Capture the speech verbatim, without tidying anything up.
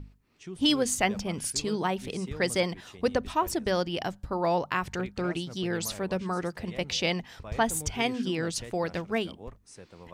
He was sentenced to life in prison with the possibility of parole after thirty years for the murder conviction, plus ten years for the rape.